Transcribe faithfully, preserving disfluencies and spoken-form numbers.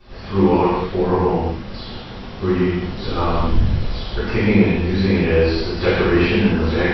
through our hormones. We um, are taking and using it as a decoration in the